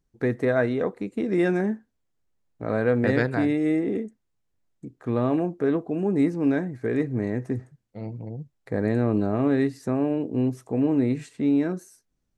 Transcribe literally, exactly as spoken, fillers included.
O P T aí é o que queria, né? A galera É meio verdade. que clamam pelo comunismo, né? Infelizmente. Uhum. Querendo ou não, eles são uns comunistinhas